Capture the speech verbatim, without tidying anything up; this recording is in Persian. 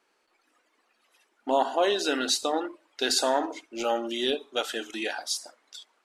ماه‌های زمستان دسامبر، ژانویه و فوریه هستند.